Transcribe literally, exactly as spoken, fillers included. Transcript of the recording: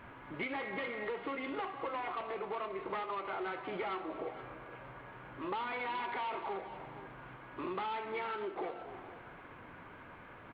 dina jañ nga sori lépp loo xam ne du borom bi subhanahu wa taala ci jaamu ko mbaa yaakaar ko mbaa ñaan ko